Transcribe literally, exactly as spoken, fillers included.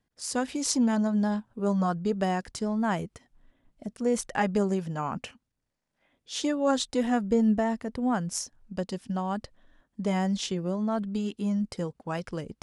Sofia Semyonovna will not be back till night. At least I believe not. She was to have been back at once, but if not, then she will not be in till quite late.